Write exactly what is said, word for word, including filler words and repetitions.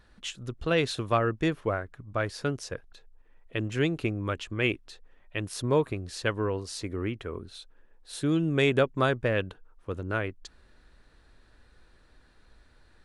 the place of our bivouac by sunset, and drinking much mate, and smoking several cigaritos, soon made up my bed for the night.